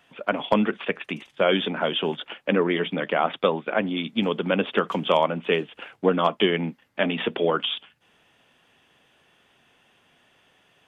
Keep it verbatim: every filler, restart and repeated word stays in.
and one hundred sixty thousand households in arrears in their gas bills, and you you know the minister comes on and says we're not doing any supports.